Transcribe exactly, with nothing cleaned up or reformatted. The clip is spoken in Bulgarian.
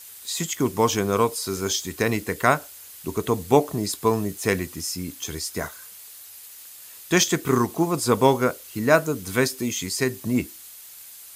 Всички от Божия народ са защитени така, докато Бог не изпълни целите си чрез тях. Те ще пророкуват за Бога хиляда двеста и шейсет дни.